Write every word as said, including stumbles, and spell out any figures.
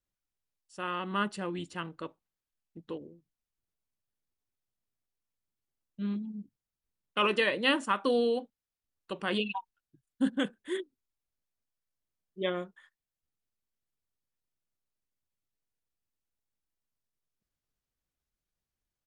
sama Jawi Cangkep itu. Hmm. Kalau ceweknya satu, kebayang. Ya,